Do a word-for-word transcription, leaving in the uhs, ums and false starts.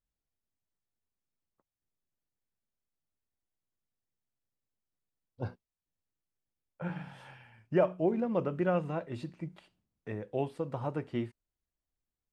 Ya oylamada biraz daha eşitlik e, olsa daha da keyifli.